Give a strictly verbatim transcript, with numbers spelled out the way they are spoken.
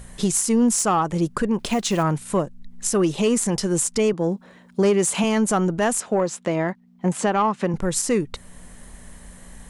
He soon saw that he couldn't catch it on foot, so he hastened to the stable, laid his hands on the best horse there, and set off in pursuit.